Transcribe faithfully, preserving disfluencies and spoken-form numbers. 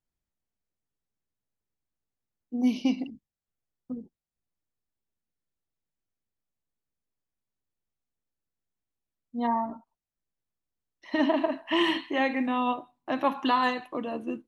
Ne. Ja. Ja, genau. Einfach bleib oder sitz.